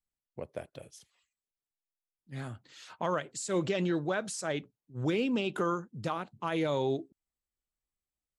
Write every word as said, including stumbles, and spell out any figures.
what that does. Yeah. All right. So again, your website, waymaker dot io.